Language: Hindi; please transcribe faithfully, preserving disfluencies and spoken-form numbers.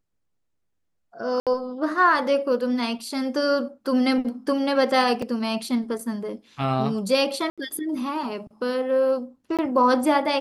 अ, हाँ देखो, तुमने एक्शन तो तुमने तुमने बताया कि तुम्हें एक्शन पसंद है। हाँ। मुझे एक्शन पसंद है, पर फिर बहुत ज्यादा